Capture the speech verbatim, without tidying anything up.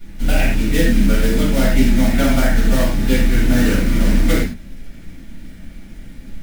He didn't, but it looked like he was going to come back across the ditch and made a